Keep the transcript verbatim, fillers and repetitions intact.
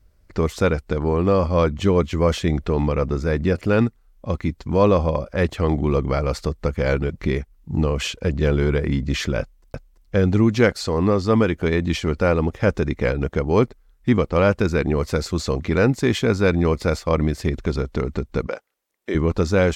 Viktor szerette volna, ha George Washington marad az egyetlen, akit valaha egyhangulag választottak elnökké. Nos, egyelőre így is lett. Andrew Jackson az Amerikai Egyesült Államok hetedik elnöke volt, hivatalát ezernyolcszázhuszonkilenc és ezernyolcszázharminchét között töltötte be. Ő volt az első